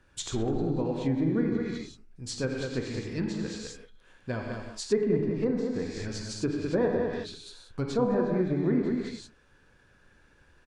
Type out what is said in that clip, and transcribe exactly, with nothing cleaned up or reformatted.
Tools involves using reason instead of sticking to instinct. Now, sticking to instinct has its disadvantages, but so has using reason.